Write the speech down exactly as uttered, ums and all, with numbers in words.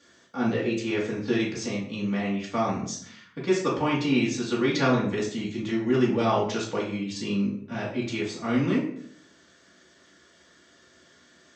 under E T F and thirty percent in managed funds. I guess the point is, as a retail investor, you can do really well just by using uh, E T Fs only.